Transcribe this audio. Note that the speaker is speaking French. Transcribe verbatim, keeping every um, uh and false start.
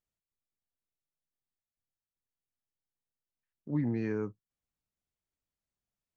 Oui, mais euh,